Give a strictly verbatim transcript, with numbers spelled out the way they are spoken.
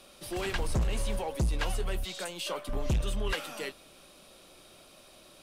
Foi emoção, nem se envolve, senão cê vai ficar em choque. Bonde dos moleque quer